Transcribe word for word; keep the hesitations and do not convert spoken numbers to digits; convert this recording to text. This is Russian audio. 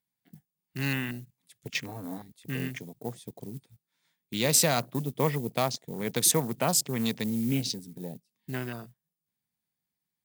М. Типа, чё, да, типа, у М. чуваков всё круто. И я ся оттуда тоже вытаскивал. И это всё вытаскивание- это не месяц, блядь. Ну да.